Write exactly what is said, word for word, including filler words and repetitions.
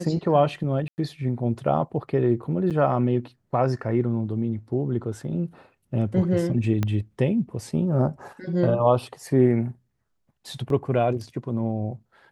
assim que eu acho que não é difícil de encontrar, porque como eles já meio que quase caíram no domínio público, assim, é, por questão Uhum, de, de tempo, assim, né? É, eu uhum, acho que se, se tu procurares, tipo, no,